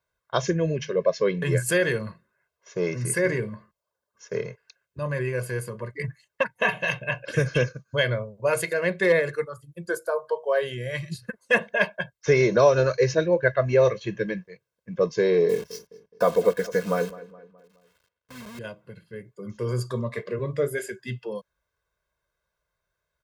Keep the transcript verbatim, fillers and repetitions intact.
Hace no mucho lo pasó ¿En India. serio? Sí, ¿En sí, sí, serio? sí. No me digas eso, porque bueno, básicamente el conocimiento está un poco ahí, ¿eh? Sí, no, no, no, es algo que ha cambiado recientemente. Entonces, tampoco es que estés mal. Ya, perfecto. Entonces, como que preguntas de ese tipo.